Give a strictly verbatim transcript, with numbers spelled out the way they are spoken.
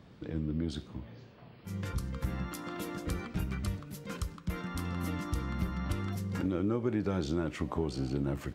in the musical. No, nobody dies of natural causes in Africa.